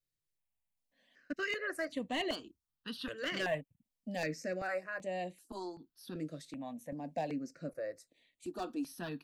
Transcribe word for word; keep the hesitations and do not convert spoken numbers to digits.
I thought you were going to say it's your belly. It's your leg. No. No, so I had a full swimming costume on, so my belly was covered. So you've got to be so